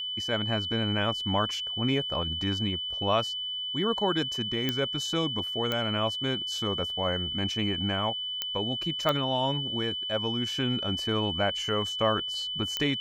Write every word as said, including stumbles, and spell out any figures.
seven has been announced March twentieth on Disney Plus. We recorded today's episode before that announcement, so that's why I'm mentioning it now. But we'll keep chugging along with Evolution until that show starts. But stay